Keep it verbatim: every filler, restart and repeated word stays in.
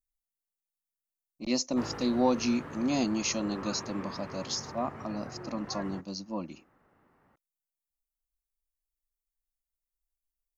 "Jestem w tej łodzi nie niesiony gestem bohaterstwa, ale wtrącony bez woli."